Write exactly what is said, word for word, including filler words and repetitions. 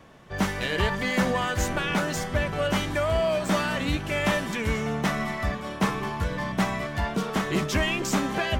And if he wants my respect, well, he knows what he can do. He drinks in bed